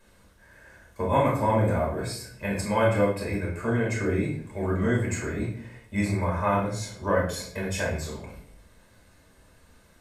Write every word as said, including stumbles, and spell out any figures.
Well, I'm a climbing arborist, and it's my job to either prune a tree or remove a tree using my harness, ropes, and a chainsaw.